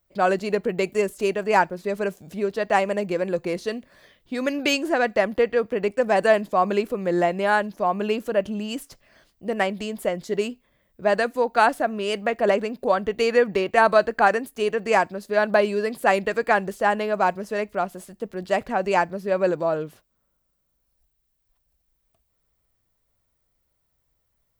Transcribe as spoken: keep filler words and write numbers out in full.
technology to predict the state of the atmosphere for a future time in a given location. Human beings have attempted to predict the weather informally for millennia and formally for at least the nineteenth century. Weather forecasts are made by collecting quantitative data about the current state of the atmosphere and by using scientific understanding of atmospheric processes to project how the atmosphere will evolve.